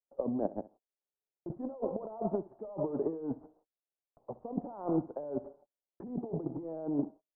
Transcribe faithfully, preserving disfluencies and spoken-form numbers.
a man. But you know, what I've discovered is sometimes as people begin